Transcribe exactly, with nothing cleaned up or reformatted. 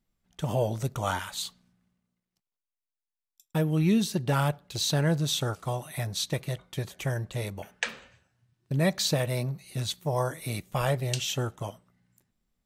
to hold the glass. I will use the dot to center the circle and stick it to the turntable. The next setting is for a five inch circle.